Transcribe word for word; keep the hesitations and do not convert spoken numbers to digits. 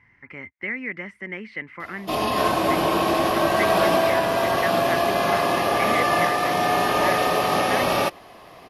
They're your destination for unpaid